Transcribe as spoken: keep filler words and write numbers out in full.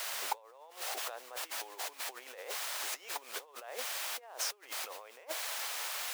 গৰম শুকান মাটিত বৰষুণ পৰিলে যি গোন্ধ ওলায় সেয়া আচৰিত নহয়নে?